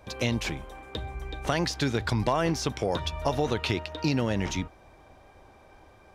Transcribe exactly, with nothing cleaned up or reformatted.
entry, thanks to the combined support of other K I C Innoenergy